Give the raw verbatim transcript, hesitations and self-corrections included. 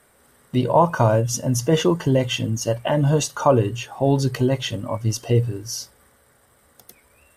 The Archives and Special Collections at Amherst College holds a collection of his papers.